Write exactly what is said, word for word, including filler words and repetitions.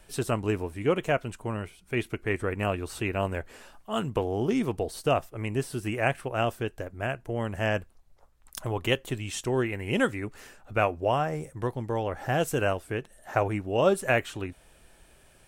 It's just unbelievable. If you go to Captain's Corner's Facebook page right now, you'll see it on there. Unbelievable stuff. I mean, this is the actual outfit that Matt Borne had. And we'll get to the story in the interview about why Brooklyn Brawler has that outfit, how he was actually